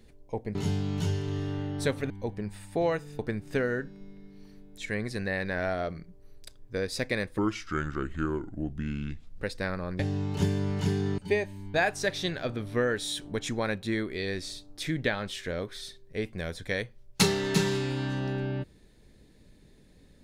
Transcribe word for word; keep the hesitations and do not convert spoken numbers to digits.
open. So for the open fourth, open third strings, and then um, the second and first strings right here will be pressed down on the fifth. That section of the verse, what you want to do is two downstrokes, eighth notes, okay?